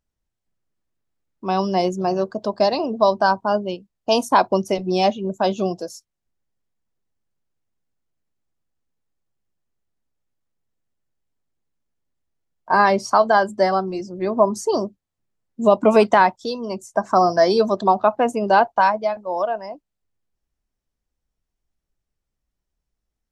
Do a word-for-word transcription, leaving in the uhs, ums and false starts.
Maionese, mas eu que tô querendo voltar a fazer. Quem sabe quando você vier, a gente faz juntas. Ai, saudades dela mesmo, viu? Vamos sim. Vou aproveitar aqui, menina, que você tá falando aí. Eu vou tomar um cafezinho da tarde agora, né?